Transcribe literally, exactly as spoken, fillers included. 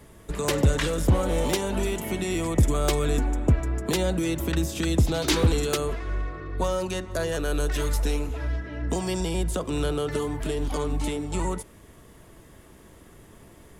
Counter just money. Me a do it for the youth, go and hold it. Me a do it for the streets, not money, yo. One get iron and a drugs thing. Mommy need something and a dumpling hunting youth.